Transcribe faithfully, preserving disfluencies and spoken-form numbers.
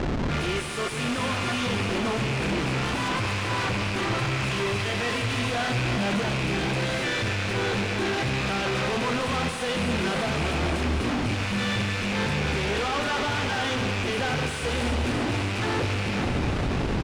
Eso sí no tiene nombre. Yo debería callar, tal como no hacen nada más. Pero ahora van a enterarse